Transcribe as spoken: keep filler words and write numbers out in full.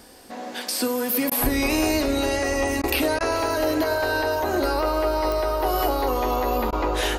So if you're feeling